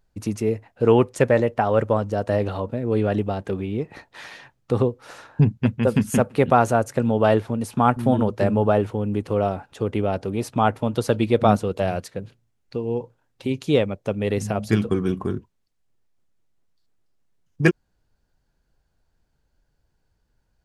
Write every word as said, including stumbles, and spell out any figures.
ये चीज़ें रोड से पहले टावर पहुंच जाता है गाँव में, वही वाली बात हो गई है। तो मतलब सबके पास आजकल मोबाइल फ़ोन, स्मार्टफोन होता है, बिल्कुल। मोबाइल फ़ोन भी थोड़ा छोटी बात होगी, स्मार्टफोन तो सभी के पास होता है आजकल। तो ठीक ही है मतलब मेरे हिसाब से तो। बिल्कुल बिल्कुल